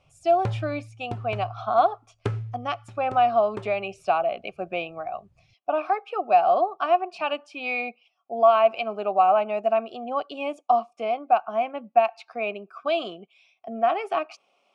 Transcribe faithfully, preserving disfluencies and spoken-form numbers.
still a true skin queen at heart, and that's where my whole journey started, if we're being real. But I hope you're well. I haven't chatted to you live in a little while. I know that I'm in your ears often, but I am a batch creating queen, and that is actually